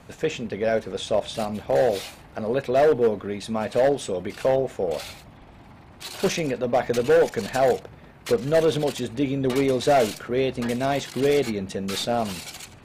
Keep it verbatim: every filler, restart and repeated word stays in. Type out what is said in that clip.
efficient to get out of a soft sand hole, and a little elbow grease might also be called for. Pushing at the back of the boat can help, but not as much as digging the wheels out, creating a nice gradient in the sand.